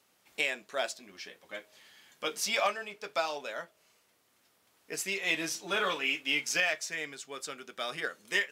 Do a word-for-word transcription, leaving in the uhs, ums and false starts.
and pressed into a shape, okay? But see underneath the bell there, it's the, it is literally the exact same as what's under the bell here. There,